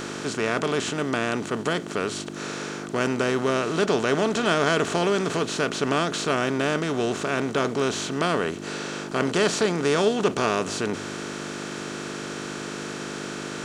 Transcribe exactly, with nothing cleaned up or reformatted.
was the abolition of man for breakfast when they were little. They want to know how to follow in the footsteps of Mark Stein, Naomi Wolf, and Douglas Murray. I'm guessing the older paths in